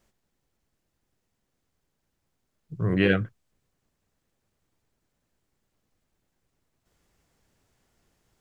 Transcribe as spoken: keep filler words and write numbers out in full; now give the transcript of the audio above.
جامد.